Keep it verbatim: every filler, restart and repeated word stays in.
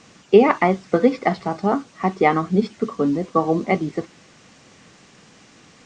Er als Berichterstatter hat ja noch nicht begründet, warum er diese